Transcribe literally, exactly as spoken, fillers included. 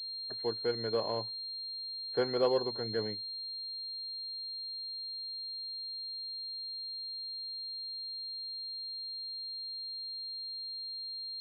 عارفه الفيلم ده اه. الفيلم ده برضو كان جميل.